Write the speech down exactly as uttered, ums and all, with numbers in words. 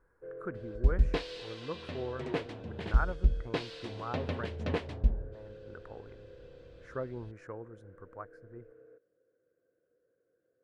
could he wish or look for would not have obtained through my friendship, demanded Napoleon, shrugging his shoulders in perplexity.